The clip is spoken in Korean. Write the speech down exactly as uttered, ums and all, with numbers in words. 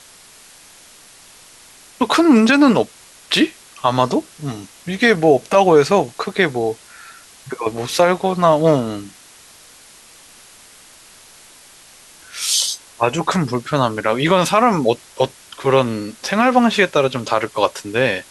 큰 문제는 없지? 아마도? 음. 이게 뭐 없다고 해서 크게 뭐 우리가 못 살거나, 어, 아주 큰 불편함이라. 이건 사람 어, 어, 그런 생활 방식에 따라 좀 다를 것 같은데,